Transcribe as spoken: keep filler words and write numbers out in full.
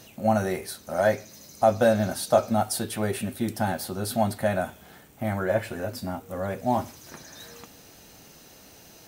one of these. All right, I've been in a stuck nut situation a few times, so this one's kind of hammered. Actually, that's not the right one.